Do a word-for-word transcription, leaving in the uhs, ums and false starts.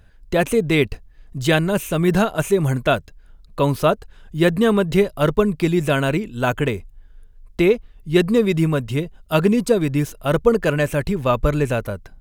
त्याचे देठ, ज्यांना समिधा असे म्हणतात कंसात यज्ञामध्ये अर्पण केली जाणारी लाकडे, ते यज्ञविधीमध्ये अग्नीच्या विधीस अर्पण करण्यासाठी वापरले जातात.